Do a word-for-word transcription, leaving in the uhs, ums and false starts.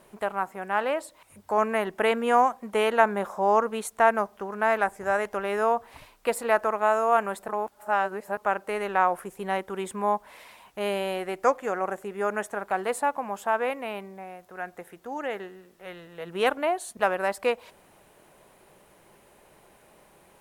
internacionales con el premio de la mejor vista nocturna de la ciudad de Toledo, que se le ha otorgado a nuestra parte de la Oficina de Turismo eh, de Tokio. Lo recibió nuestra alcaldesa, como saben, en, eh, durante Fitur el, el, el viernes. La verdad es que